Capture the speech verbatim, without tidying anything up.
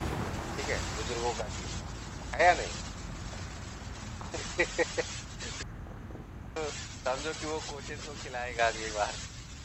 ठीक है, बुजुर्गों का है या नहीं? समझो कि वो कोचेस को खिलाएगा अगली बार।